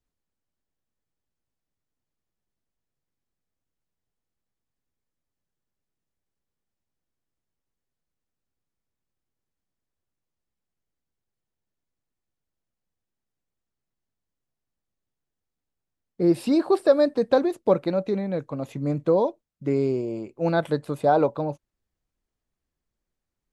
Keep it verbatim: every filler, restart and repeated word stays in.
Eh, sí, justamente, tal vez porque no tienen el conocimiento de una red social o cómo